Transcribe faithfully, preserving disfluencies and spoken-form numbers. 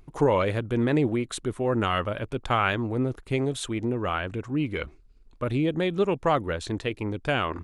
Croy had been many weeks before Narva at the time when the King of Sweden arrived at Riga, but he had made little progress in taking the town.